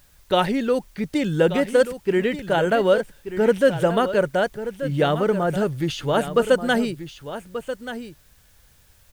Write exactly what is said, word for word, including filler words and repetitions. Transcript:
काही लोक किती लगेचच क्रेडिट कार्डावर कर्ज जमा करतात यावर माझा विश्वास बसत नाही. विश्वास बसत नाही.